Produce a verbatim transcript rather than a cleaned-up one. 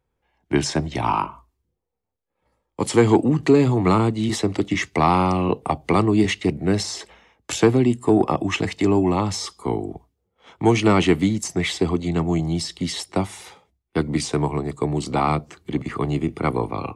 Byl jsem já. Od svého útlého mládí jsem totiž plál a planu ještě dnes převelikou a ušlechtilou láskou. Možná, že víc, než se hodí na můj nízký stav, jak by se mohlo někomu zdát, kdybych o ní vypravoval.